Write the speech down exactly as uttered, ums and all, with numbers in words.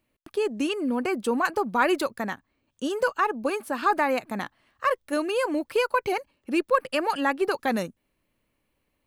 ᱠᱮ ᱫᱤᱱ ᱱᱚᱸᱰᱮ ᱡᱚᱢᱟᱜ ᱫᱚ ᱵᱟᱹᱲᱤᱡᱚᱜ ᱠᱟᱱᱟ ᱾ ᱤᱧ ᱫᱚ ᱟᱨ ᱵᱟᱹᱧ ᱥᱟᱦᱟᱣ ᱫᱟᱲᱮᱭᱟᱜ ᱠᱟᱱᱟ ᱟᱨ ᱠᱟᱹᱢᱤᱭᱟᱹ ᱢᱩᱠᱷᱤᱭᱟᱹ ᱠᱚ ᱴᱷᱮᱱ ᱨᱤᱯᱳᱨᱴ ᱮᱢᱚᱜ ᱞᱟᱹᱜᱤᱫᱚᱜ ᱠᱟᱹᱱᱟᱹᱧ ᱾